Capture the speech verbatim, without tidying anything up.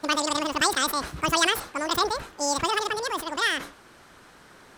parte del libro que tenemos en nuestro país cada vez se consolida más como un referente y después de los años de pandemia pues se recupera